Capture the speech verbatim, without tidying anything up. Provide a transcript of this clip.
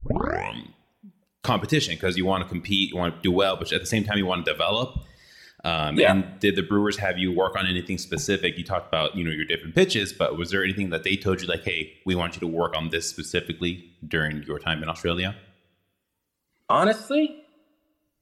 competition because you want to compete, you want to do well, but at the same time you want to develop. Um, yeah. And did the Brewers have you work on anything specific? You talked about, you know, your different pitches, but was there anything that they told you like, hey, we want you to work on this specifically during your time in Australia? Honestly,